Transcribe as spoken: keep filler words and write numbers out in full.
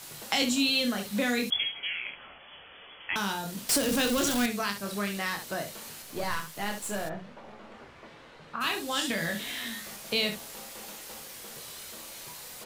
edgy and like very. Um, so if I wasn't wearing black, I was wearing that. But yeah, that's a. Uh... I wonder if